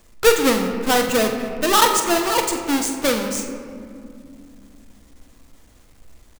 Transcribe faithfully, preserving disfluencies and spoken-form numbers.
"Goodwin," cried Job, "the light's going out of these things."